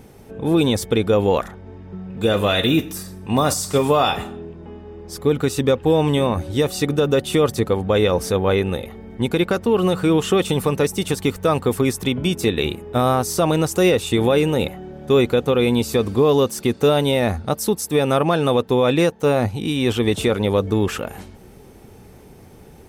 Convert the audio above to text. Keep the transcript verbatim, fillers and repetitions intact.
вынес приговор. «Говорит Москва!» Сколько себя помню, я всегда до чертиков боялся войны. Не карикатурных и уж очень фантастических танков и истребителей, а самой настоящей войны. Той, которая несет голод, скитание, отсутствие нормального туалета и ежевечернего душа.